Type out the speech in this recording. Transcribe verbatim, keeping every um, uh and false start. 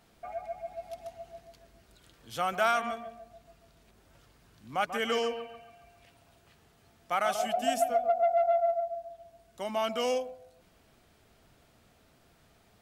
gendarmes, matelots, parachutistes, commandos,